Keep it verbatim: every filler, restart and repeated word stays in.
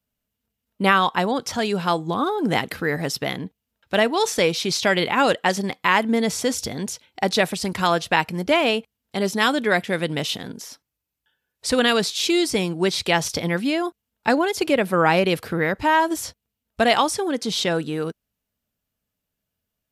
Now, I won't tell you how long that career has been, but I will say she started out as an admin assistant at Jefferson College back in the day and is now the director of admissions. So when I was choosing which guest to interview, I wanted to get a variety of career paths, but I also wanted to show you